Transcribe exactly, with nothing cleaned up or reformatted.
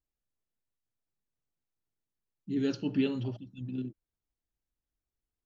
Ich werde es probieren und hoffe, dass dann wieder